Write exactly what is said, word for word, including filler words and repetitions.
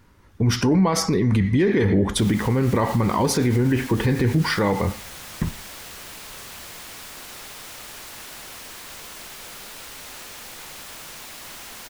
Um Strommasten im Gebirge hochzubekommen, braucht man außergewöhnlich potente Hubschrauber.